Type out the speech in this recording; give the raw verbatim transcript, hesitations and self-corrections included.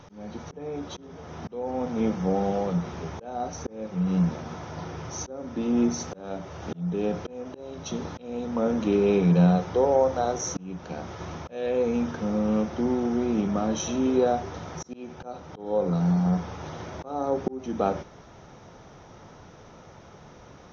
Linha de frente, Dona Ivone da Serrinha, sambista, independente em Mangueira. Dona Zica é encanto e magia, se cartola, palco de batalha.